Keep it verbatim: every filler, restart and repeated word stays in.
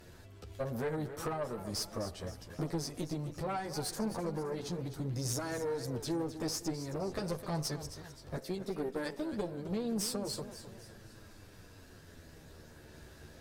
I'm very proud of this project because it implies a strong collaboration between designers, material testing, and all kinds of concepts that you integrate. But I think the main source of